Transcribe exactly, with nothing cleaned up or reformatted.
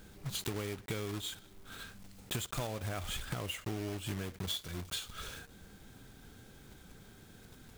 That's the way it goes. Just call it house, house rules. You make mistakes.